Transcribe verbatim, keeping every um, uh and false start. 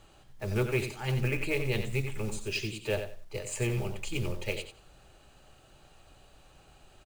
ermöglicht Einblicke in die Entwicklungsgeschichte der Film- und Kinotechnik.